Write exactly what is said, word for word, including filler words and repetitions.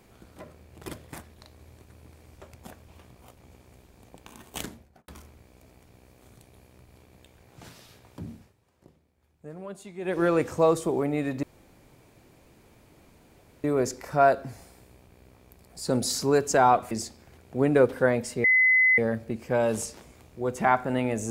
Then once you get it really close, what we need to do, do is cut some slits out these window cranks here, here because what's happening is